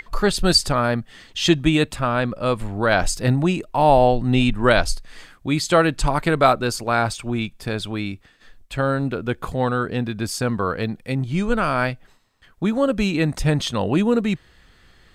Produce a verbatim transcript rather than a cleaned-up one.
Christmas time should be a time of rest, and we all need rest. We started talking about this last week as we turned the corner into December, and, and you and I, we want to be intentional. We want to be